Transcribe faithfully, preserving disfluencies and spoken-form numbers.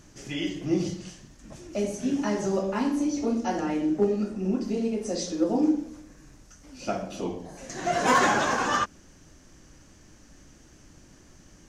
Fehlt nichts. Es geht also einzig und allein um mutwillige Zerstörung? Sagt so.